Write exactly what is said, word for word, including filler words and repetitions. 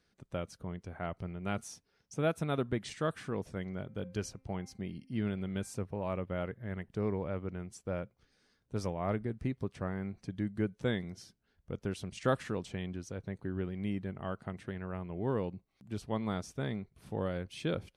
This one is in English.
that that's going to happen. And that's so that's another big structural thing that, that disappoints me, even in the midst of a lot of ad- anecdotal evidence that there's a lot of good people trying to do good things. But there's some structural changes I think we really need in our country and around the world. Just one last thing before I shift.